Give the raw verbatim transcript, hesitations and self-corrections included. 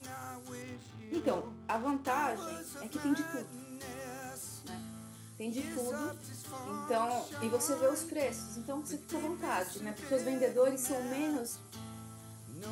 Então, a vantagem é que tem de tudo, né? Tem de tudo, então, e você vê os preços, então você fica à vontade, né? Porque os vendedores são menos